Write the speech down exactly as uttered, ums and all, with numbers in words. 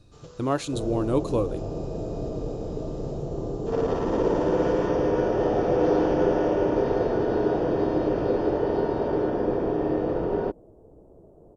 The Martians wore no clothing.